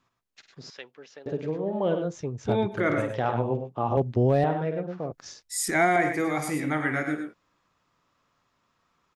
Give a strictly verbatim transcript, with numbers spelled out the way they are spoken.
Tipo, cem por cento de um humano, assim, sabe? Pô, cara. Que a, ro a robô é a Megan Fox. Ah, então, assim, na verdade...